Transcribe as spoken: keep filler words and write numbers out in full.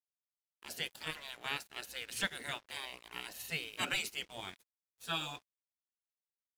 I say Kanye West, and I say the Sugar Hill Gang, and I say the Beastie Boys. So,